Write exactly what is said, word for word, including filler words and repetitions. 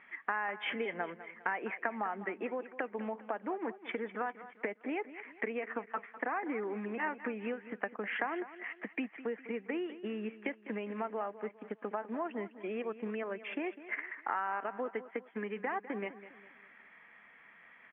а, членам а, их команды. И вот кто бы мог подумать, через двадцать пять лет, приехав в Австралию, у меня появился такой шанс вступить в их ряды, и, естественно, я не могла упустить эту возможность, и вот имела честь а, работать с этими ребятами.